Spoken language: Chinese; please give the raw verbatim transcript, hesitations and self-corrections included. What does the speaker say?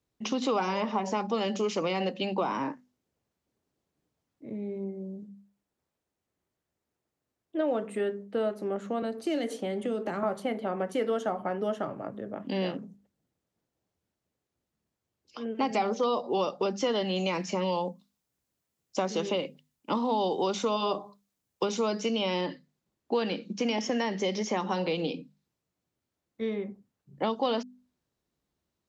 出去玩好像不能住什么样的宾馆？嗯，那我觉得怎么说呢？借了钱就打好欠条嘛，借多少还多少嘛，对吧？这样。嗯，那假如嗯说我我借了你两千欧交学嗯费，然后我说我说今年过年今年圣诞节之前还给你，嗯然后过了